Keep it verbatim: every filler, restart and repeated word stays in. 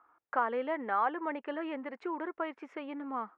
காலையில நாலு மணிக்கெல்லாம் எந்திரிச்சு உடற்பயிற்சி செய்யணுமா?